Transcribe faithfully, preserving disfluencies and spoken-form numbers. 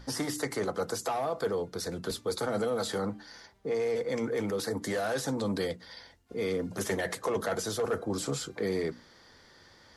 Insiste que la plata estaba, pero pues en el presupuesto general de la Nación, eh, en, en las entidades en donde eh, pues tenía que colocarse esos recursos, eh,